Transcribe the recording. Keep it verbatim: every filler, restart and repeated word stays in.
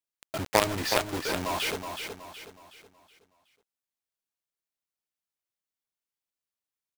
and finally settled in Marshall.